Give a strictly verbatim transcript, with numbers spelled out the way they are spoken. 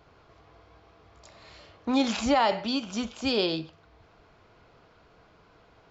нельзя бить детей